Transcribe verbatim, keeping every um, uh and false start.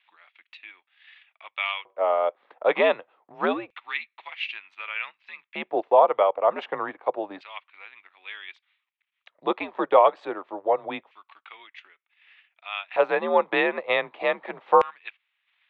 graphic too, about, uh, again, really great questions that I don't think people thought about, but I'm just going to read a couple of these off because I think they're hilarious. Looking for dog sitter for one week for Krakoa trip. Uh, has anyone been and can confirm if